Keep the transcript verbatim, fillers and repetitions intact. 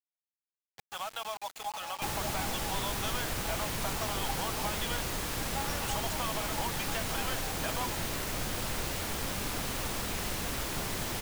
মাননীয় মুখ্যমন্ত্রী নবীন পট্টনায়ক উদ্বোধন দেবে এবং তারপরে ভোট মাগিবে, সমস্ত ভোট বিচার করবে এবং